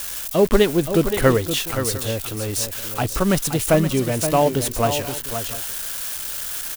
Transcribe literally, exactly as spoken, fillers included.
Open it with Open good it courage, with good answered courage, Hercules. I promise to defend you against all displeasure.